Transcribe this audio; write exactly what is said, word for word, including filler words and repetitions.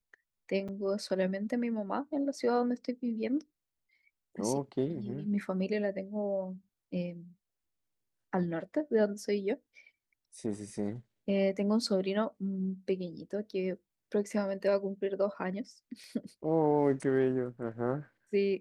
Tengo solamente a mi mamá en la ciudad donde estoy viviendo, así Ok, que ujú, mi familia la tengo eh, al norte de donde soy yo. sí, sí, sí. Eh, tengo un sobrino mm, pequeñito que próximamente va a cumplir dos años. Oh, qué bello. Ajá. Sí,